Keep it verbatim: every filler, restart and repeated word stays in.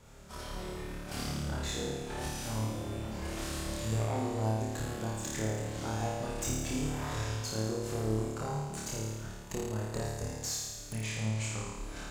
Actually, um, they're all alive. They're coming back together. I have my T P, so I go for a week off to do my death dance. Make sure I'm strong.